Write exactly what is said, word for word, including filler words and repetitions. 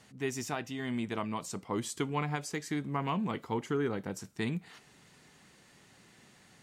there's this idea in me that I'm not supposed to want to have sex with my mum, like culturally, like that's a thing.